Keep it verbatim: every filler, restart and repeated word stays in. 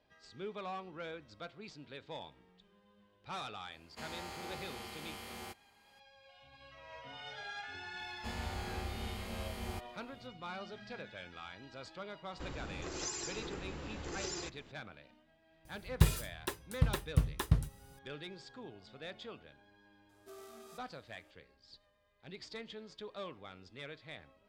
Smooth along roads but recently formed. Power lines come in through the hills to meet them. Hundreds of miles of telephone lines are strung across the gullies, ready to link each isolated family. And everywhere, men are building, building schools for their children, butter factories, and extensions to old ones near at hand.